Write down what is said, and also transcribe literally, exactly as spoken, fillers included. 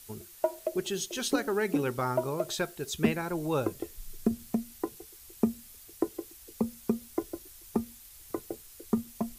which is just like a regular bongo, except it's made out of wood.